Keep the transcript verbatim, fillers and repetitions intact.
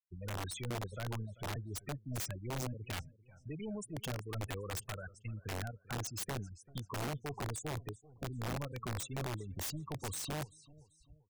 En la versión de Dragon Fly usted ensayó energía. Debíamos luchar durante horas para entrenar al sistema y con un poco de suerte terminaba reconociendo el veinticinco por ciento